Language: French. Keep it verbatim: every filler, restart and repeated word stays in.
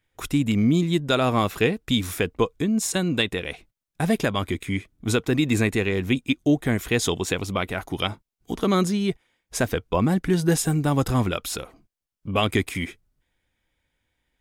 coûter des milliers de dollars en frais, puis vous ne faites pas une scène d'intérêt. Avec la Banque Q, vous obtenez des intérêts élevés et aucun frais sur vos services bancaires courants. Autrement dit, ça fait pas mal plus de scènes dans votre enveloppe, ça. Banque Q.